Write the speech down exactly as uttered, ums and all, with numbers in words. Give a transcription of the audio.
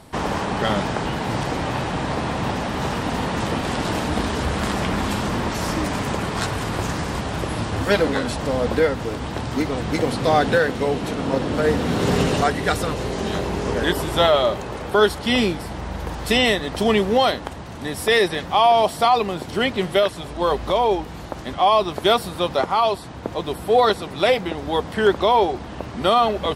Okay. Really we're gonna start there, but we gonna we gonna start there and go to the other page. Oh, you got something? Yeah. Okay. This is uh First Kings ten and twenty-one, and it says, "And all Solomon's drinking vessels were of gold, and all the vessels of the house of the forest of Laban were pure gold. None of